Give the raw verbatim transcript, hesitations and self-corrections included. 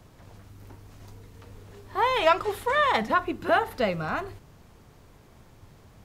Hey, Uncle Fred! Happy birthday, man!